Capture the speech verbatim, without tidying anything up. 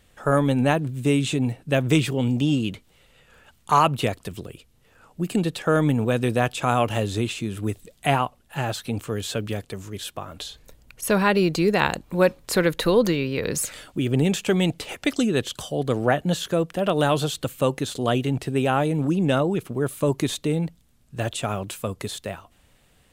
determine that vision, that visual need objectively. We can determine whether that child has issues without asking for a subjective response. So how do you do that? What sort of tool do you use? We have an instrument typically that's called a retinoscope that allows us to focus light into the eye, and we know if we're focused in, that child's focused out.